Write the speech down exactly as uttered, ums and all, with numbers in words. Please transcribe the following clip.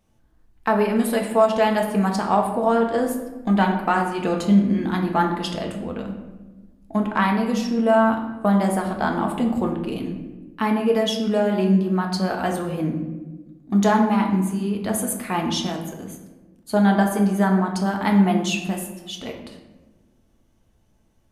Aber ihr müsst euch vorstellen, dass die Matte aufgerollt ist und dann quasi dort hinten an die Wand gestellt wurde. Und einige Schüler wollen der Sache dann auf den Grund gehen. Einige der Schüler legen die Matte also hin. Und dann merken sie, dass es kein Scherz ist, sondern dass in dieser Matte ein Mensch feststeckt.